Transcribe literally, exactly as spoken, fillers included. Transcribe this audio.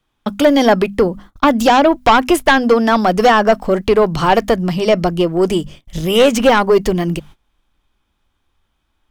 ಮಕ್ಳನ್ನೆಲ್ಲ ಬಿಟ್ಟು ಅದ್ಯಾರೋ ಪಾಕಿಸ್ತಾನ್ದೋನ್ನ ಮದ್ವೆ ಆಗಕ್ ಹೊರಟಿರೋ ಭಾರತದ್ ಮಹಿಳೆ ಬಗ್ಗೆ ಓದಿ ರೇಜ್ಗೆ ಆಗೋಯ್ತು ನನ್ಗೆ.